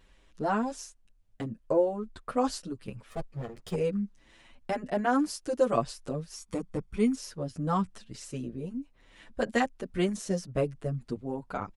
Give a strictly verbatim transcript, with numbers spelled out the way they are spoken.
Last, an old, cross-looking footman came and announced to the Rostovs that the prince was not receiving, but that the princess begged them to walk up.